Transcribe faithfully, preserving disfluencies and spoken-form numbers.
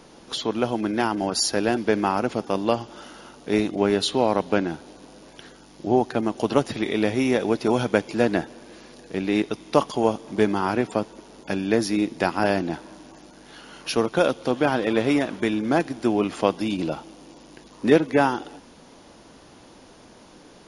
اكثر لهم النعمة والسلام بمعرفة الله إيه ويسوع ربنا. وهو كما قدرته الإلهية التي وهبت لنا اللي التقوى بمعرفة الذي دعانا. شركاء الطبيعة الإلهية بالمجد والفضيلة. نرجع